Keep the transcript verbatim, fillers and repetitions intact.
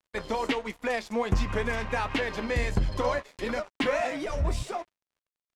Dodo, we flash more in Jeep and that Benjamins. Throw it in the bed. Yo, what's up?